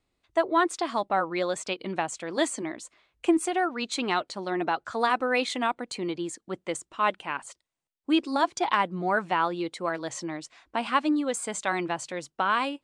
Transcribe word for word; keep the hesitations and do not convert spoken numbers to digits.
that wants to help our real estate investor listeners, consider reaching out to learn about collaboration opportunities with this podcast. We'd love to add more value to our listeners by having you assist our investors buy,